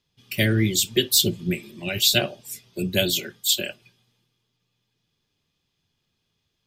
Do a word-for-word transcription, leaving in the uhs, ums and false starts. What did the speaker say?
"Carries bits of me, myself," the desert said.